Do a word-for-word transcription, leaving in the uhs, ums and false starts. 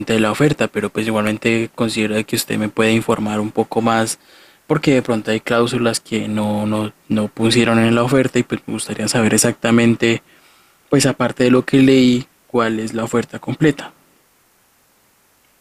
de la oferta, pero pues igualmente considero que usted me puede informar un poco más, porque de pronto hay cláusulas que no, no, no pusieron en la oferta y pues me gustaría saber exactamente, pues aparte de lo que leí, cuál es la oferta completa.